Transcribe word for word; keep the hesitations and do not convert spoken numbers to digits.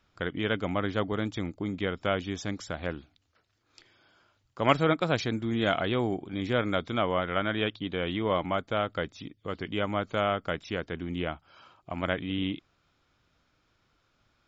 karɓi ragamar jagorancin ƙungiyar ta G cinq Sahel. Kamar sauran ƙasashen duniya a yau Nijar na tunawa da ranar yaƙi da yi wa mata kaci wato ɗiya mata kaciya ta duniya a Maraɗi.